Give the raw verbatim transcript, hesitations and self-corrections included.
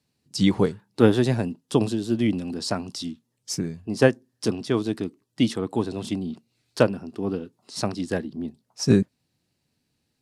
机会。对，所以现在很重视是绿能的商机。是你在拯救这个地球的过程中，其实你占了很多的商机在里面。是。